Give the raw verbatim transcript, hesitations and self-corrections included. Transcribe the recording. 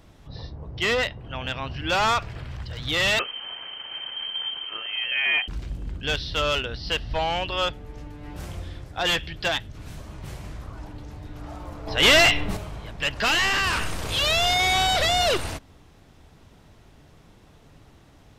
Ok, là on est rendu là. Ça y est. Le sol s'effondre. Allez putain. Ça y est. Il y a plein de connards.